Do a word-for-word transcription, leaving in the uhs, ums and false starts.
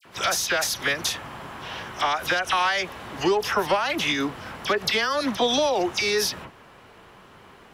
assessment uh, that I will provide you, but down below is